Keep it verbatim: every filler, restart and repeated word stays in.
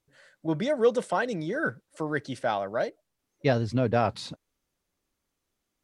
will be a real defining year for Rickie Fowler, right? Yeah, there's no doubt.